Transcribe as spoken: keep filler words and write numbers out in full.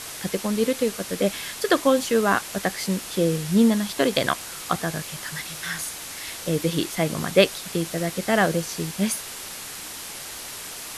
立て込んでいるということで、ちょっと今週は私、にじゅうななひとりでのお届けとなります。えー、ぜひ最後まで聞いていただけたら嬉しいです。